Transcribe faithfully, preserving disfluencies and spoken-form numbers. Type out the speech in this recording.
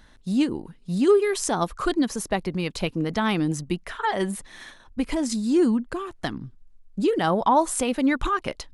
You, you yourself couldn't have suspected me of taking the diamonds because, because you'd got them. You know, all safe in your pocket.